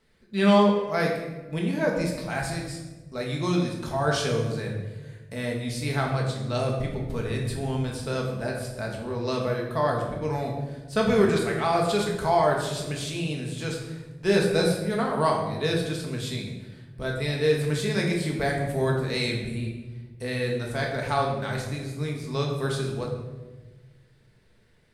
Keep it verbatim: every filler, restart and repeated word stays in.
You know, like when you have these classics, like you go to these car shows and and you see how much love people put into them and stuff. That's that's real love out of your cars. People don't. Some people are just like, oh, it's just a car. It's just a machine. It's just this. That's you're not wrong. It is just a machine. But at the end of the day, it's a machine that gets you back and forth to A and B. And the fact that how nice these things look versus what